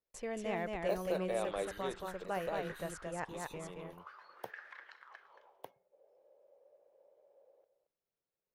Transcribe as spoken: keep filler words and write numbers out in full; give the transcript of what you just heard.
here and there, but they only made six blotches of light in the dusky atmosphere.